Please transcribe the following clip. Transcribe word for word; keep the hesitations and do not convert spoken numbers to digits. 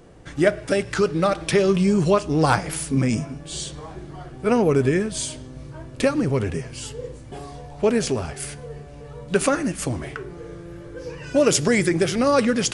Yet they could not tell you what life means. They don't know what it is. Tell me what it is. What is life? Define it for me. Well, it's breathing this. No, you're just